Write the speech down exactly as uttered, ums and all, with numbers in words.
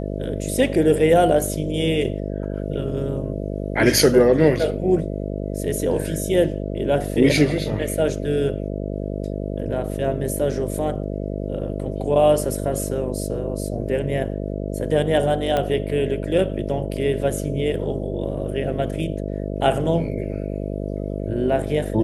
Euh, tu sais que le Real a signé euh, Alexander Arnold. C'est officiel. Il a fait oui, j'ai vu ça. un message de, il a fait un message aux fans euh, comme quoi ça sera son, son, son dernière, sa dernière année avec le club et donc il va signer au, au Real Madrid. Arnold, l'arrière.